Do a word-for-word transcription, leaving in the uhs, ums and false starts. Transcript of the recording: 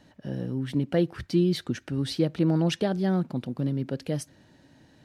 euh, où je n'ai pas écouté ce que je peux aussi appeler mon ange gardien quand on connaît mes podcasts.